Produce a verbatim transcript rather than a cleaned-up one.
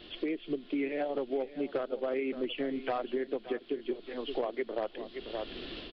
Space मिलती है और वो अपनी कार्रवाई, मिशन, टारगेट, ऑब्जेक्टिव जो है उसको आगे बढ़ाते हैं।